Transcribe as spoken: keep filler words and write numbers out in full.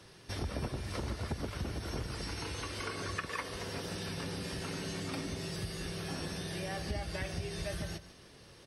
यहाँ से आप बैंक डील कर सकते हैं।